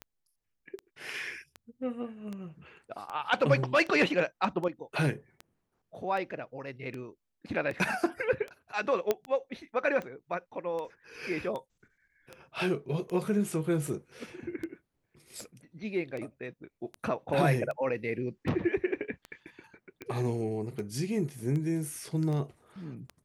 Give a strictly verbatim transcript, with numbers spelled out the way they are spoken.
あ, あともう一個、もう一個言うしかない。あともう一個。はい。怖いから俺寝る。知らないですか？あ、どうぞ。おわ, わかります、ま、このシチュエーション。はい、わ, わかります、わかります。次元が言ったやつ、怖いから俺寝るって。はい、あのー、なんか次元って全然そんな、うん